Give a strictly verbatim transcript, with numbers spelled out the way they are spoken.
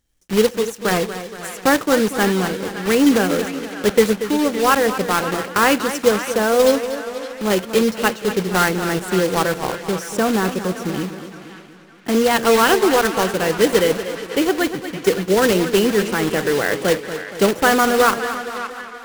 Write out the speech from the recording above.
Beautiful spray, sparkling sunlight, like rainbows, like there's a pool of water at the bottom. Like I just feel so like in touch with the divine when I see a waterfall. It feels so magical to me. And yet a lot of the waterfalls that I visited, they have like d- warning danger signs everywhere. It's like, don't climb on the rock,